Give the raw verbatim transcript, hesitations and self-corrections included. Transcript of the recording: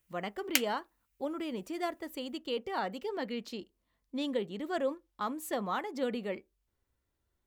வணக்கம் ரியா, உன்னுடைய நிச்சயதார்த்த செய்தி கேட்டு அதிக மகிழ்ச்சி. நீங்கள் இருவரும் அம்சமான ஜோடிகள்.